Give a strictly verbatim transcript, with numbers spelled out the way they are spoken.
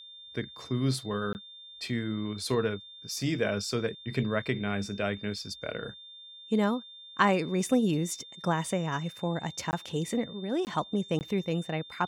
the clues were to sort of see that so that you can recognize the diagnosis better? You know, I recently used Glass A I for a tough case, and it really helped me think through things that I probably